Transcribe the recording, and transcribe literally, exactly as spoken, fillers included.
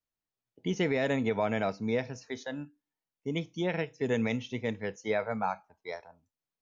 Diese werden gewonnen aus Meeresfischen, die nicht direkt für den menschlichen Verzehr vermarktet werden.